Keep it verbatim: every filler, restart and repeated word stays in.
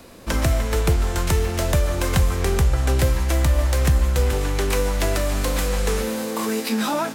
Quaking heart